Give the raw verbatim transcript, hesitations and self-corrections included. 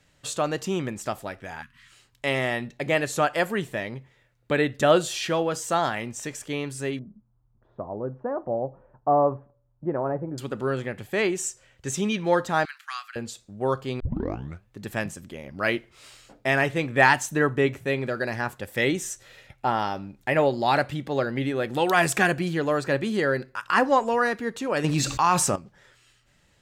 on the team and stuff like that. And again, it's not everything, but it does show a sign. Six games is a solid sample of, you know, and I think this is what the Bruins are going to have to face. Does he need more time in Providence working the defensive game, right? And I think that's their big thing they're going to have to face. Um, I know a lot of people are immediately like, Lohrei has got to be here. Lohrei's got to be here. And I want Lohrei up here too. I think he's awesome.